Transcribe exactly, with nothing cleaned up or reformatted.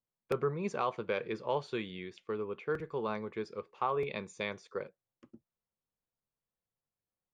The Burmese alphabet is also used for the liturgical languages of Pali and Sanskrit.